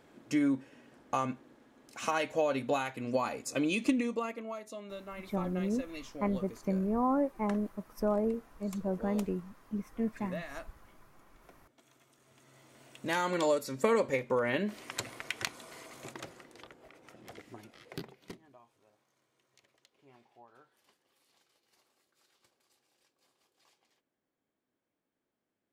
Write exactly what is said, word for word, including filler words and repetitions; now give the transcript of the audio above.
do um, high-quality black and whites. I mean, you can do black and whites on the ninety-five, ninety-seven, they just won't look as good. And with Seigneur and Auxois in Burgundy, well, Eastern France. That. Now I'm going to load some photo paper in. Get my hand off the camcorder.